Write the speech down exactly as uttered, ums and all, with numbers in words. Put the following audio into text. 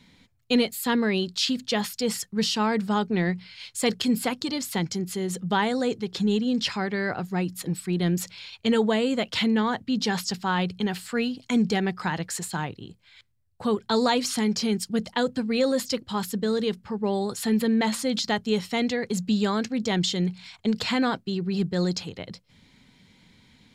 In its summary, Chief Justice Richard Wagner said consecutive sentences violate the Canadian Charter of Rights and Freedoms in a way that cannot be justified in a free and democratic society. Quote, a life sentence without the realistic possibility of parole sends a message that the offender is beyond redemption and cannot be rehabilitated.